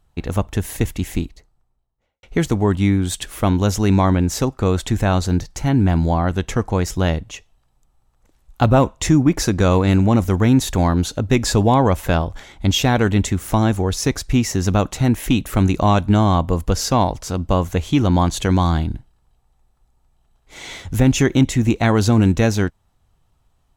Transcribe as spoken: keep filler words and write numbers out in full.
of up to fifty feet. Here's the word used from Leslie Marmon Silko's two thousand ten memoir, The Turquoise Ledge. About two weeks ago, in one of the rainstorms, a big saguaro fell and shattered into five or six pieces about ten feet from the odd knob of basalt above the Gila Monster mine. Venture into the Arizonan desert